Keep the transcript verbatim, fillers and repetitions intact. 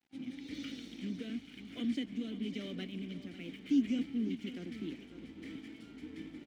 Juga, omset jual beli jawaban ini mencapai tiga puluh juta rupiah.